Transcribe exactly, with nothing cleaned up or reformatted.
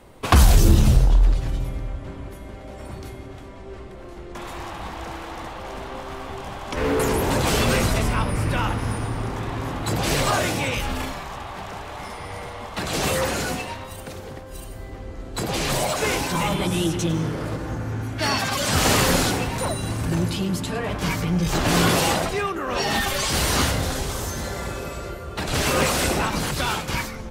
Dominating. Blue team's turret has been destroyed. Funeral!